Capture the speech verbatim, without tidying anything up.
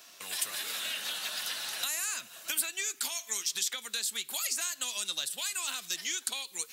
I am. There was a new cockroach discovered this week. Why is that not on the list? Why not have the new cockroach?